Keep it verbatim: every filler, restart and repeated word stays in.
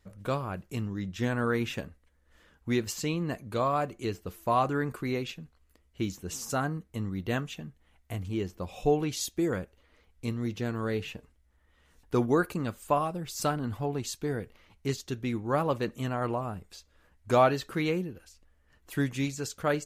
God in regeneration. We have seen that God is the Father in creation, He's the Son in redemption, and He is the Holy Spirit in regeneration. The working of Father, Son, and Holy Spirit is to be relevant in our lives. God has created us. Through Jesus Christ,